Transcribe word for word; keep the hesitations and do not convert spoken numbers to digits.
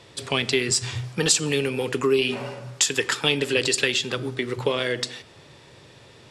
The point is, Minister Noonan won't agree to the kind of legislation that would be required